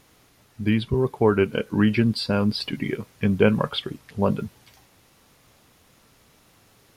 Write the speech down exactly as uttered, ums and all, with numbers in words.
These were recorded at Regent Sound Studio in Denmark Street, London.